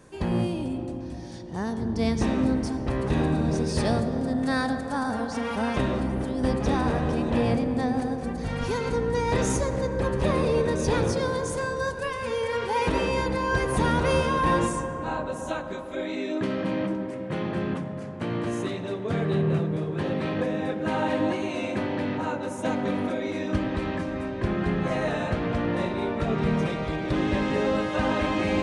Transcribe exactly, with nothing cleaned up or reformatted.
I've been dancing until the bars are shoveling out of bars and fighting through the dark, can't get enough. You're the medicine in the pain that shouts you and celebrate, and baby, I know it's obvious. I'm a sucker for you. Say the word and I'll go anywhere blindly. I'm a sucker for you. Yeah, any road you take, you know that you'll find me.